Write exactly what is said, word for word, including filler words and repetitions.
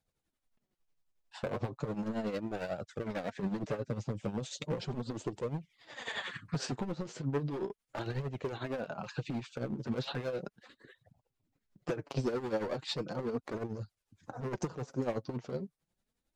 فأفكر إن أنا يا إما أتفرج على فيلمين تلاتة مثلًا في النُص أو أشوف مسلسل تاني، بس يكون مسلسل برضه على هادي كده حاجة على الخفيف فاهم، ما تبقاش حاجة تركيز أوي أو أكشن أوي أو الكلام ده، حاجة تخلص كده على طول فاهم؟